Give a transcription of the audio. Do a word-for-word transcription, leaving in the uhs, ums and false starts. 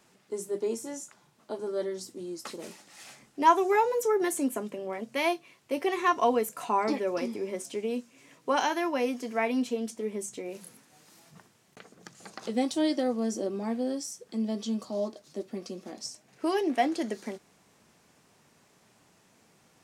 is the basis of the letters we use today. Now, the Romans were missing something, weren't they? They couldn't have always carved their way through history. What other ways did writing change through history? Eventually, there was a marvelous invention called the printing press. Who invented the print?